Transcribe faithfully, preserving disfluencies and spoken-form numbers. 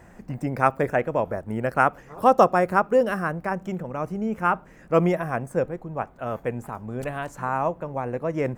จริงๆครับใครๆก็บอกแบบนี้นะครับข้อต่อไปครับเรื่องอาหารการกินของเราที่นี่ครับเรามีอาหารเสิร์ฟให้คุณหวัด เอ่อ เป็นสามมื้อนะฮะเช้ากลางวันแล้วก็เย็น